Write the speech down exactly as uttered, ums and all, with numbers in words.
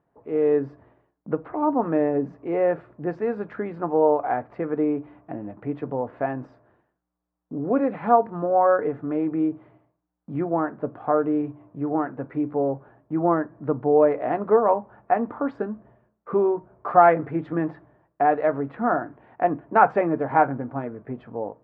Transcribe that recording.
is the problem is if this is a treasonable activity and an impeachable offense, would it help more if maybe you weren't the party, you weren't the people, you weren't the boy and girl and person who cry impeachment at every turn? And not saying that there haven't been plenty of impeachable